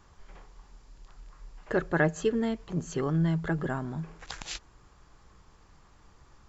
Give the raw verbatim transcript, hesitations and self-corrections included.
корпоративная пенсионная программа